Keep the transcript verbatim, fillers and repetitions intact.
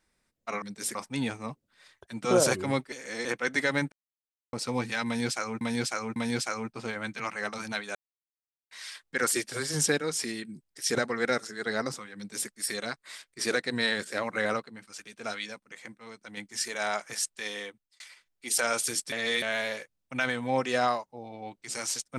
para realmente ser los niños, ¿no? Entonces, Claro. como que eh, prácticamente pues, somos ya maños adultos, maños adultos, maños adultos, obviamente los regalos de Navidad. Pero si te soy sincero, si quisiera volver a recibir regalos, obviamente si quisiera, quisiera que me sea un regalo que me facilite la vida. Por ejemplo, también quisiera, este, quizás, este, eh, una memoria o quizás este,